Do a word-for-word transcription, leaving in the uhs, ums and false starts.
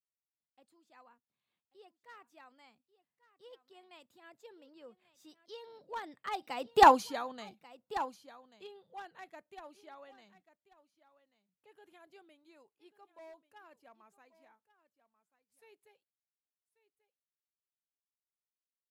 会取消啊。伊的驾照呢，已经呢听证明有是永远爱甲伊吊销呢，甲伊吊销呢，永远爱甲吊销的呢。结果听证明有，伊阁无驾照嘛塞车，所以这。